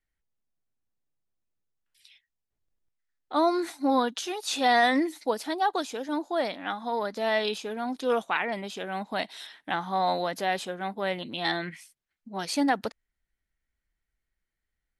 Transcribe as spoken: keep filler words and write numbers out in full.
嗯，我之前我参加过学生会，然后我在学生就是华人的学生会，然后我在学生会里面，我现在不